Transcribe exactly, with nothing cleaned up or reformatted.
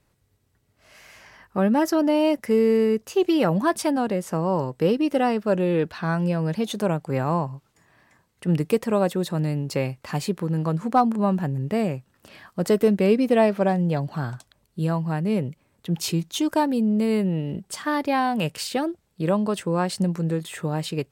얼마 전에 그 티비 영화 채널에서 베이비 드라이버를 방영을 해주더라고요. 좀 늦게 틀어가지고 저는 이제 다시 보는 건 후반부만 봤는데 어쨌든 베이비 드라이버라는 영화, 이 영화는 좀 질주감 있는 차량 액션? 이런 거 좋아하시는 분들도 좋아하시겠,